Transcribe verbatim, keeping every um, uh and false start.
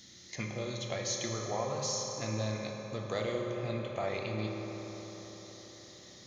composed by Stuart Wallace, and then libretto penned by Amy.